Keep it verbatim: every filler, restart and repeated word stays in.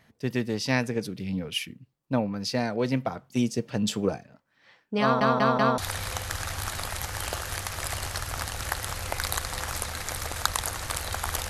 对对对，现在这个主题很有趣。那我们现在我已经把第一支喷出来了。你要、哦哦哦、